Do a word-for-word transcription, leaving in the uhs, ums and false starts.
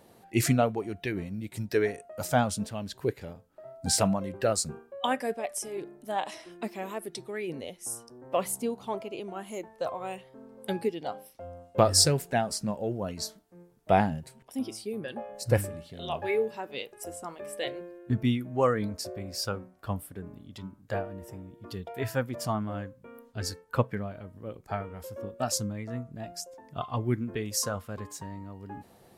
If you know what you're doing, you can do it a thousand times quicker than someone who doesn't. I go back to that, okay, I have a degree in this, but I still can't get it in my head that I am good enough. But self-doubt's not always bad. I think it's human. It's definitely human. Like, we all have it to some extent. It'd be worrying to be so confident that you didn't doubt anything that you did. If every time I, as a copywriter, wrote a paragraph, I thought, that's amazing, next, I wouldn't be self-editing, I wouldn't...